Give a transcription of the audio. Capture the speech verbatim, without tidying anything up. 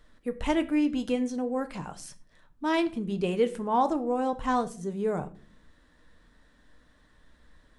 Your pedigree begins in a workhouse. Mine can be dated from all the royal palaces of Europe.